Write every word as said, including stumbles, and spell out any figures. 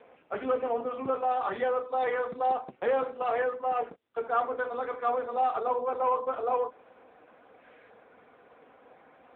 أشهد أن محمد رسول الله حي على الصلاة حي على الصلاة حي على الصلاة حي على الصلاة قد قامت الصلاة قد قامت الصلاة الله أكبر الله أكبر الله